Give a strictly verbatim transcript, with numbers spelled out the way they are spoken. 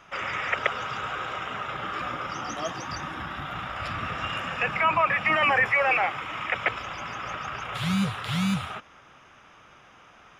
Let's compound, receive on, receive on.